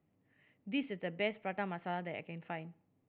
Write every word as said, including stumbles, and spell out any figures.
this is the best Prata Masala that I can find